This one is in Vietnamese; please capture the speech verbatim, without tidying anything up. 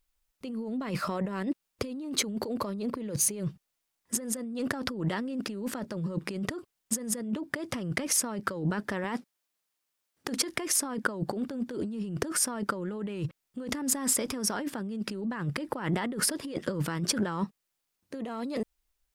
Tình huống bài khó đoán, thế nhưng chúng cũng có những quy luật riêng. Dần dần những cao thủ đã nghiên cứu và tổng hợp kiến thức, dần dần đúc kết thành cách soi cầu baccarat. Thực chất cách soi cầu cũng tương tự như hình thức soi cầu lô đề, người tham gia sẽ theo dõi và nghiên cứu bảng kết quả đã được xuất hiện ở ván trước đó. Từ đó nhận